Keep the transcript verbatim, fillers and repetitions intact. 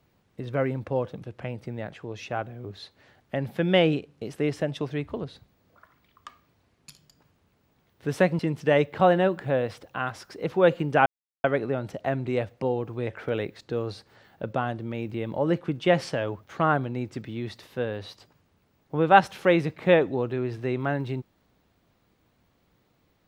is very important for painting the actual shadows. And for me, it's the essential three colours. For the second question today, Colin Oakhurst asks, if working directly onto M D F board with acrylics, does a binder medium or liquid gesso primer need to be used first? Well, we've asked Fraser Kirkwood, who is the managing